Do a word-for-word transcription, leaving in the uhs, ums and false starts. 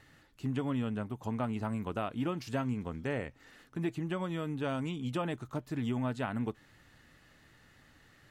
김정은 위원장도 건강 이상인 거다. 이런 주장인 건데 근데 김정은 위원장이 이전에 그 카트를 이용하지 않은 것